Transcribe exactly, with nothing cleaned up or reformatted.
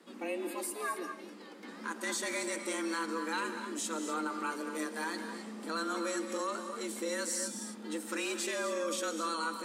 para ele não fosse nada. Até chegar em determinado lugar, no Xodó, na Praça da Liberdade, que ela não aguentou e fez de frente o Xodó lá.